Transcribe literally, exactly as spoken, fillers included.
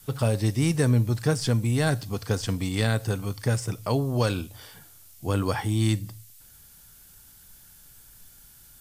حلقة جديدة من بودكاست جنبيات. بودكاست جنبيات البودكاست الأول والوحيد